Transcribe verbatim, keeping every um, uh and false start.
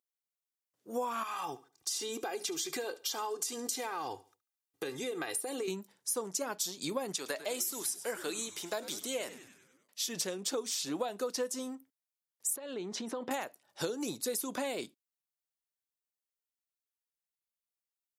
哇，七百九十克，超轻巧！本月买三菱送价值一万九的 ASUS 二合一平板笔电，试乘抽十万购车金。三菱轻松 Pad 和你最速配。